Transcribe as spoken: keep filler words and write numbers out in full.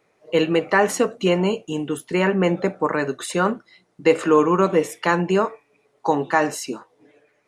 El metal se obtiene industrialmente por reducción de fluoruro de escandio con calcio.